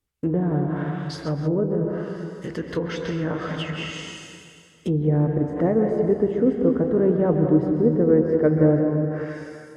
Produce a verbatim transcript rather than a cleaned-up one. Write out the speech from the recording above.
Да, свобода — это то, что я хочу. И я представила себе то чувство, которое я буду испытывать, когда